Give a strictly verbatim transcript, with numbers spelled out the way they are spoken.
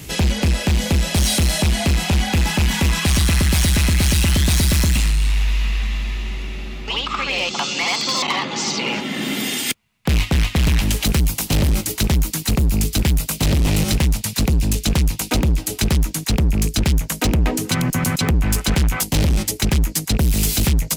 We create a mental atmosphere.